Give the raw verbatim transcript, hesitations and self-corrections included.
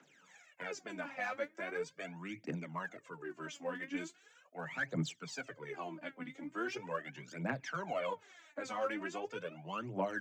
has been the havoc that has been wreaked in the market for reverse mortgages, or H E C M specifically, home equity conversion mortgages. And that turmoil has already resulted in one large